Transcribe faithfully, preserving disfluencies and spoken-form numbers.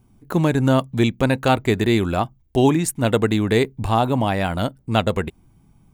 മയക്കുമരുന്ന് വിൽപ്പനക്കാർക്കെതിരെയുള്ള പോലീസ് നടപടിയുടെ ഭാഗമായാണ് നടപടി.